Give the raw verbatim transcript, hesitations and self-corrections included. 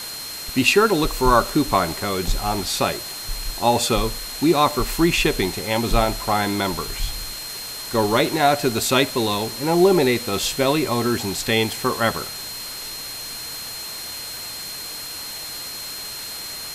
Be sure to look for our coupon codes on the site. Also, we offer free shipping to Amazon Prime members. Go right now to the site below and eliminate those smelly odors and stains forever.